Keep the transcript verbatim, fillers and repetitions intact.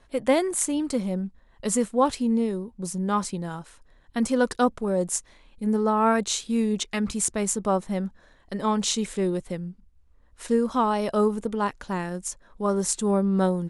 It then seemed to him as if what he knew was not enough, and he looked upwards in the large, huge, empty space above him, and on she flew with him. Flew high over the black clouds, while the storm moaned